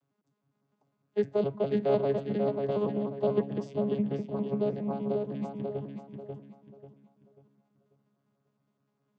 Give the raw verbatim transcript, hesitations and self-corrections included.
Esta localidad recibe un notable crecimiento en la demanda turística.